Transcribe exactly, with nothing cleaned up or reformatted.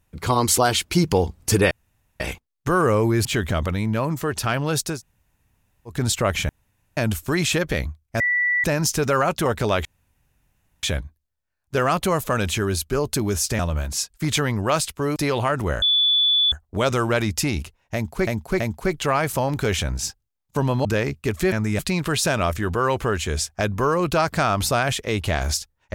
com slash people today. Burrow is your company known for timeless construction and free shipping, and extends to their outdoor collection. Their outdoor furniture is built to withstand elements, featuring rust-proof steel hardware, weather-ready teak, and quick and quick and quick-dry foam cushions. For Memorial Day, get fifteen percent off your Burrow purchase at burrow dot com slash acast.